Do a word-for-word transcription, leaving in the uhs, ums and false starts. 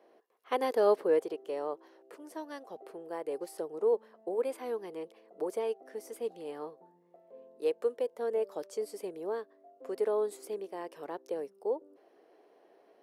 하나 더 보여드릴게요. 풍성한 거품과 내구성으로 오래 사용하는 모자이크 수세미예요. 예쁜 패턴의 거친 수세미와 부드러운 수세미가 결합되어 있고